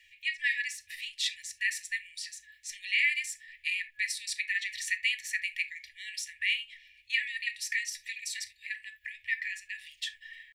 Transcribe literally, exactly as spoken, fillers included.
E as maiores vítimas dessas denúncias são mulheres, é, pessoas com idade entre setenta e setenta e quatro anos também, e a maioria dos casos são violações que ocorreram na própria casa da vítima.